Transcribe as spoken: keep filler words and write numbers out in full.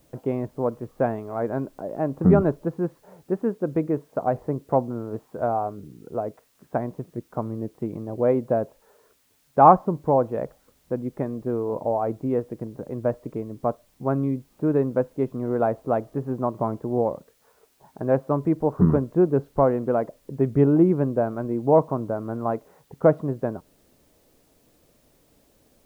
against what you're saying, right? And and to mm. be honest, this is this is the biggest, I think, problem with um, like scientific community, in a way that there are some projects that you can do, or ideas that can investigate, but when you do the investigation, you realize like this is not going to work. And there's some people who mm. can do this project and be like, they believe in them and they work on them, and like the question is then,